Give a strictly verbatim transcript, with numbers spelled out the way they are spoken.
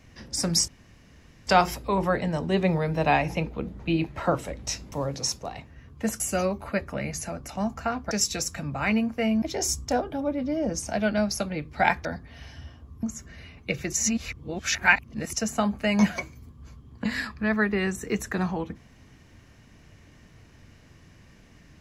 some stuff over in the living room that I think would be perfect for a display. This so quickly, so it's all copper. It's just combining things. I just don't know what it is. I don't know if somebody practiced, if it's this to something, whatever it is, it's gonna hold it.